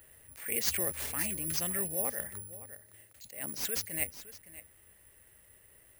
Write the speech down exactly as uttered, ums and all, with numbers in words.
Prehistoric findings underwater. Stay on the Swiss Connect.